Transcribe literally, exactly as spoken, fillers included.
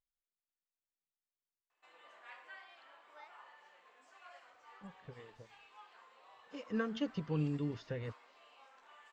Ho capito. E non c'è tipo un'industria che